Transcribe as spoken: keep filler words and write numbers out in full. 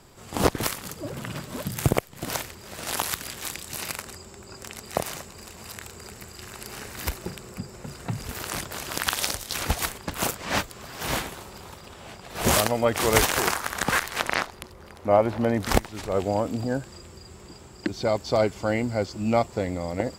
I don't like what I see. Not as many bees as I want in here. This outside frame has nothing on it.